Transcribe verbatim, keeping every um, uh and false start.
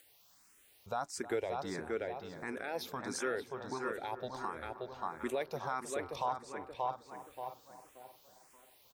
That's a good That's idea. A good idea. And as for and dessert, as for dessert, we'll have apple pie. Apple pie. We'd like to have we'd some like pop, some pop, some pop.